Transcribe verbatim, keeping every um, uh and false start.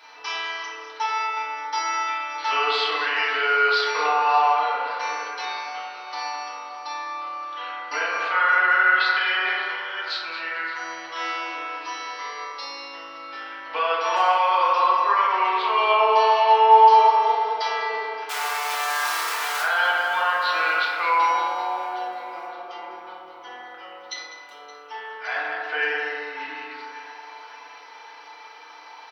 The sweetest flower, when first it's new, but love grows old and waxes cold and fades.